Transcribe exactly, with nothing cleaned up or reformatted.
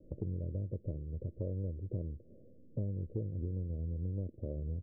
จะมีรายได้ประกันนะครับเพราะเงินที่ท่านได้ในช่วงอายุน้อยๆเนี่ยไม่มากพอนะ